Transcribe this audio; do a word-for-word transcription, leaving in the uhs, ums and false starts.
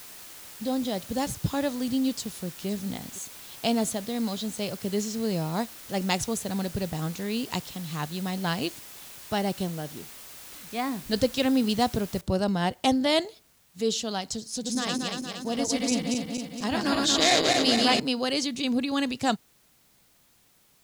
Don't judge, but that's part of leading you to forgiveness. And accept their emotions, say, okay, this is who they are. Like Maxwell said, I'm going to put a boundary. I can have you in my life, but I can love you. Yeah. No te quiero en mi vida, pero te puedo amar. And then visualize. So, so tonight, no, no, no, no, no. What is your dream? I don't know. Share it with me. Like me. What is your dream? Who do you want to become?